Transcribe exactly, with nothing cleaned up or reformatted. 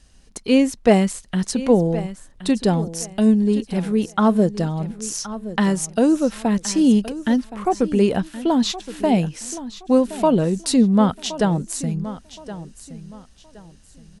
It is best at a ball to dance only every other dance, as over-fatigue and probably a flushed face will follow too much dancing.